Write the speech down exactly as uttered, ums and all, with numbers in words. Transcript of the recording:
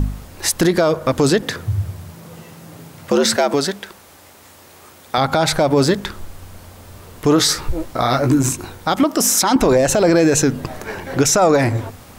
स्त्री का अपोजिट, पुरुष का अपोजिट, आकाश का अपोजिट, पुरुष। आप लोग तो शांत हो गए, ऐसा लग रहा है जैसे गुस्सा हो गए हैं।